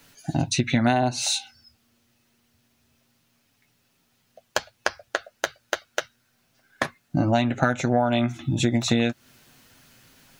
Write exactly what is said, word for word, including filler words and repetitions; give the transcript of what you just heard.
uh, T P M S. And lane departure warning, as you can see it.